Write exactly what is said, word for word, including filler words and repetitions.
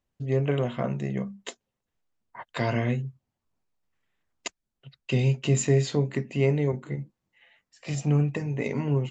bien relajante. Y yo, ah, caray, ¿qué? ¿Qué es eso? ¿Qué tiene o qué? Es que no entendemos.